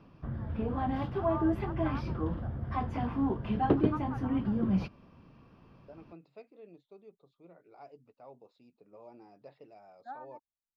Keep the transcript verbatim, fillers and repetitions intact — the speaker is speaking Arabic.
대화나 통화도 삼가하시고 하차 후 개방된 장소를 이용하시고. انا كنت فاكر ان استوديو التصوير العائد بتاعه بسيط، اللي هو انا داخل اصور